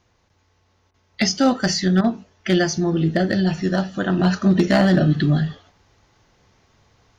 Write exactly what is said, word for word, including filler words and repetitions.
Esto ocasionó que las movilidad en la ciudad fuera más complicada de lo habitual.